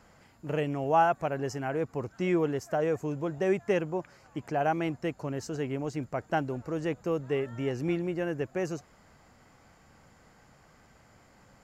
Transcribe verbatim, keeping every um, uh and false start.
renovada para el escenario deportivo, el estadio de fútbol de Viterbo, y claramente con esto seguimos impactando un proyecto de diez mil millones de pesos.